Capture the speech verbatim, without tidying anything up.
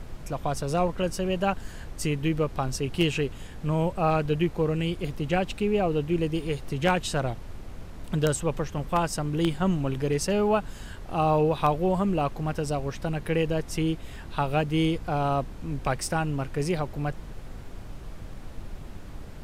لخوا سزا ورکړل شوې ده چې دوی به پانسۍ کېږي. نو د دوی کورنۍ احتجاج کوي او د دوی له دې احتجاج سره د صوبه پښتونخوا اسمبلی هم ملګرې سوی وه او هغو هم له حکومته زه غوښتنه کړې ده چې هغه د پاکستان مرکزي حکومت